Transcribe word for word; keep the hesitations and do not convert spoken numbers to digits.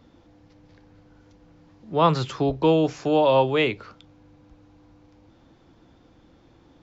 Want to go for a week?